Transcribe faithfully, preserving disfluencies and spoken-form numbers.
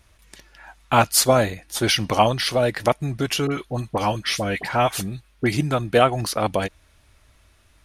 A zwei zwischen Braunschweig-Watenbüttel und Braunschweig Hafen behindern Bergungsarbeiten.